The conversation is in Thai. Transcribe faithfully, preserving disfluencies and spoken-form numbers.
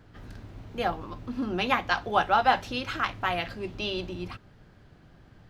เดี๋ยวไม่อยากจะอวดว่าแบบที่ถ่ายไปอะคือดีดี